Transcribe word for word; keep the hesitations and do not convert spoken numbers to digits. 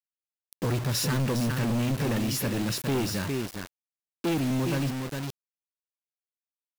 Sto ripassando mentalmente la lista della spesa. Eri in modalità